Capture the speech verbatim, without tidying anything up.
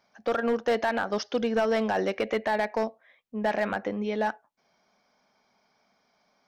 datorren urteetan adosturik dauden galdeketetarako indarra ematen diela.